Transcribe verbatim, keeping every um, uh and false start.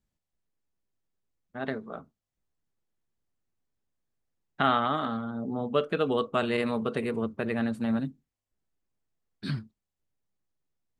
अरे वाह। हाँ, मोहब्बत के तो बहुत पहले, मोहब्बत के बहुत पहले गाने सुने मैंने।